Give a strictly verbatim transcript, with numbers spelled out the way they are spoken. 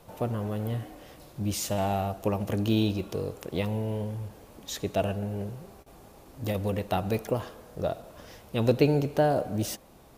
apa namanya bisa pulang pergi gitu, yang sekitaran Jabodetabek lah, nggak, yang penting kita bisa